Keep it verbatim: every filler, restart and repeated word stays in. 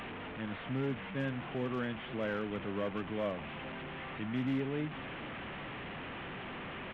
in a smooth, thin quarter-inch layer with a rubber glove. Immediately,